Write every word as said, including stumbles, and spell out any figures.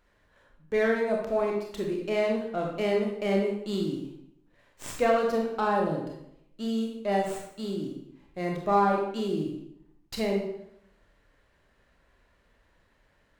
bearing a point to the N of N N E, Skeleton Island, E S E, and by E, ten